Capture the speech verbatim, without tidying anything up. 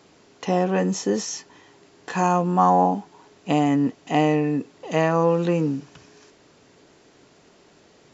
Terrence Carma and Allean